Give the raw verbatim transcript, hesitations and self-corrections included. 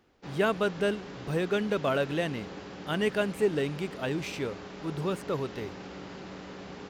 याबद्दल भयगंड बाळगल्याने अनेकांचे लैंगिक आयुष्य उद्ध्वस्त होते.